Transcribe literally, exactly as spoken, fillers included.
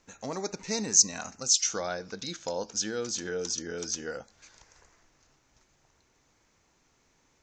I wonder what the pin is now. Let's try the default zero zero zero zero.